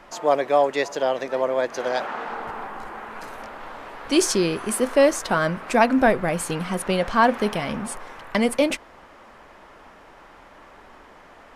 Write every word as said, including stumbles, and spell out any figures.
Won a gold yesterday, I think they want to add to that. This year is the first time Dragon Boat racing has been a part of the Games, and its entry